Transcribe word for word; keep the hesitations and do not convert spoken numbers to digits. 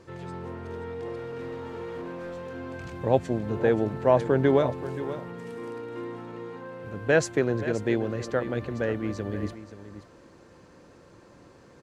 We're hopeful that they will prosper and do well. The best feeling is going to be when they start making babies and we